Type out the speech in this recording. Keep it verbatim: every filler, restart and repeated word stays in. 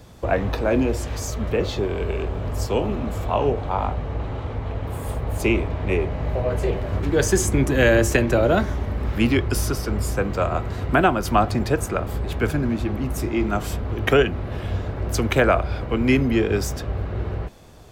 Ein kleines Special zum V A C, nee. V A C, Video Assistant äh, Center, oder? Video Assistant Center. Mein Name ist Martin Tetzlaff. Ich befinde mich im I C E nach Köln zum Keller und neben mir ist